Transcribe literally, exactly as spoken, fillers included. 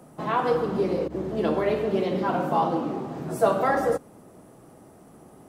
how they can get it, you know, where they can get in, how to follow you. So first,